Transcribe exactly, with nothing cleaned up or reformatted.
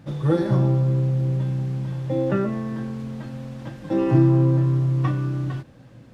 a greyhound.